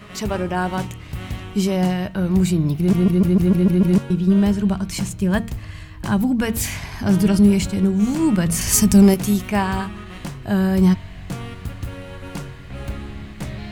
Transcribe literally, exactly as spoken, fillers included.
třeba dodávat, že muži nikdy víme zhruba od šesti let a vůbec, a zdůrazňuji ještě jednou, vůbec se to netýká uh, nějak